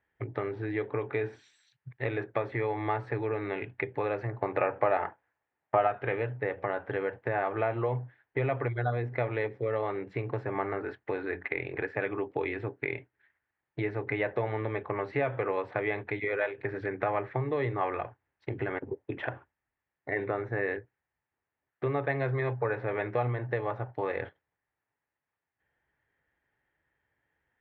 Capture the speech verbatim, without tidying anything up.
Entonces yo creo que es el espacio más seguro en el que podrás encontrar para, para atreverte, para atreverte a hablarlo. Yo la primera vez que hablé fueron cinco semanas después de que ingresé al grupo y eso que, y eso que ya todo el mundo me conocía, pero sabían que yo era el que se sentaba al fondo y no hablaba, simplemente escuchaba. Entonces, tú no tengas miedo por eso, eventualmente vas a poder.